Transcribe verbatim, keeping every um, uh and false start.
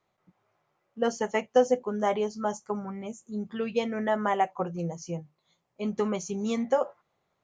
Los efectos secundarios más comunes incluyen una mala coordinación, entumecimiento